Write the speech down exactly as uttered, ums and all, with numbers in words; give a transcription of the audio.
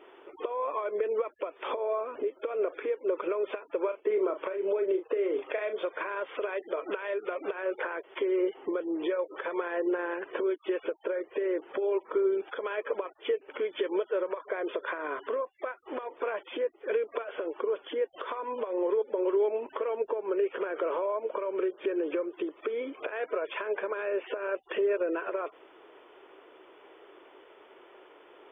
โตอ่อนเป็นวัปทอนิต้นละเพียบในขนมศตวรรษที่มาไพมวยนิเตแกมสขาสไลด์ดอกได้ดอกได้ทาเกมันยกขมายนาทัวเจสตรเตปูคือขมายขบับเช็ดคือเจมัตระบอกแกมสขาพวกปะเบาประเช็ดหรือปะสังครุเช็ดคอมบังรูปบังรวมครมกรมนิขมายกระหอมกรมริเจนยมตีปีแต่ประชังขมายสาเทรณรัต